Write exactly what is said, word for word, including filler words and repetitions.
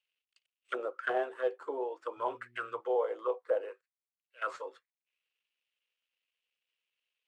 When the pan had cooled, the monk and the boy looked at it, dazzled.